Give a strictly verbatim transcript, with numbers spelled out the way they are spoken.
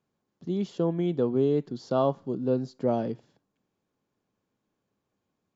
please show me the way to South Woodlands Drive